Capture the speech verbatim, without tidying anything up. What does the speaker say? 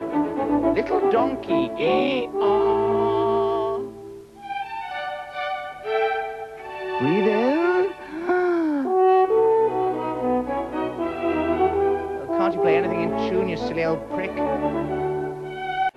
Little donkey, ee-ah. Breathe in. Oh, can't you play anything in tune, you silly old prick?